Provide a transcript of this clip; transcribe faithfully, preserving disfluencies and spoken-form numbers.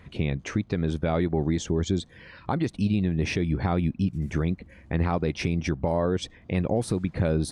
can treat them as valuable resources. I'm just eating them to show you how you eat and drink and how they change your bars, and also because